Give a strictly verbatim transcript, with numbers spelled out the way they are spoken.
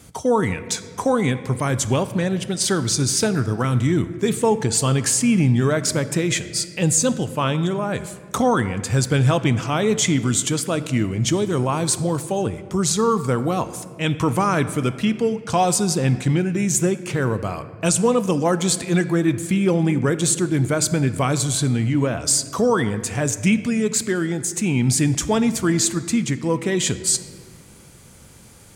Corient. Corient provides wealth management services centered around you. They focus on exceeding your expectations and simplifying your life. Corient has been helping high achievers just like you enjoy their lives more fully, preserve their wealth, and provide for the people, causes, and communities they care about. As one of the largest integrated fee-only registered investment advisors in the U S, Corient has deeply experienced teams in twenty-three strategic locations.